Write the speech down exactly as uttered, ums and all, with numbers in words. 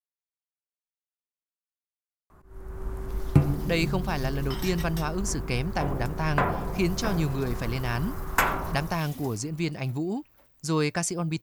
Đây không phải là lần đầu tiên văn hóa ứng xử kém tại một đám tang khiến cho nhiều người phải lên án. Đám tang của diễn viên Anh Vũ, rồi ca sĩ On Beat